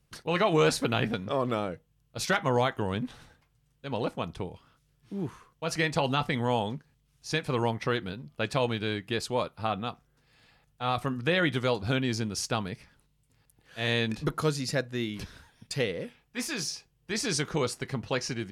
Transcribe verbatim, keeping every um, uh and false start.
Well, it got worse for Nathan. Oh, no. I strapped my right groin, then my left one tore. Oof. Once again, told nothing wrong, sent for the wrong treatment. They told me to, guess what, harden up. Uh, from there, he developed hernias in the stomach. And because he's had the tear? This is, this is, of course, the complexity of